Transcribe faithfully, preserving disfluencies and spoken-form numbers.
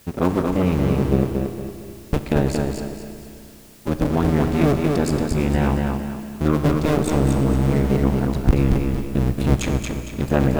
overpaying because with a one-year deal, it doesn't pay now. No big deal, it's only one year. You don't have to pay in the future, if that makes